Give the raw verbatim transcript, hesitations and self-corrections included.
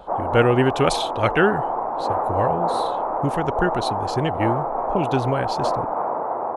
"You had better leave it to us, Doctor," said Quarles, who for the purpose of this interview posed as my assistant.